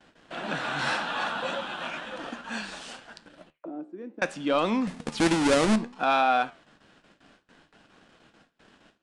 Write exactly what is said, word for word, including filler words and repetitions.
Uh, so that's young. It's really young. Uh,